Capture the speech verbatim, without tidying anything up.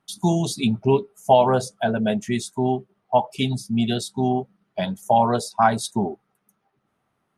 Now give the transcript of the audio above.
Schools include Forest Elementary School, Hawkins Middle School, and Forest High School.